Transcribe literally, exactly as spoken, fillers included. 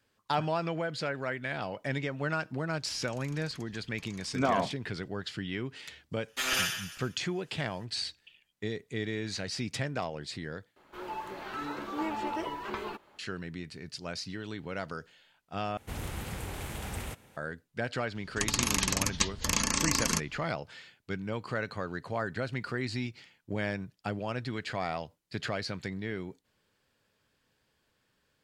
I'm on the website right now. And again, we're not we're not selling this. We're just making a suggestion because no. it works for you. But for two accounts, it, it is, I see ten dollars here. Sure, maybe it's, it's less yearly, whatever. Uh, that drives me crazy when you want to do a free seven-day trial, but no credit card required. Drives me crazy when I want to do a trial to try something new.